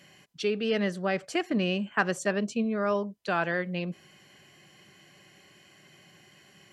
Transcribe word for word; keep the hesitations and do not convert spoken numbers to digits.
J B and his wife, Tiffany, have a seventeen-year-old daughter named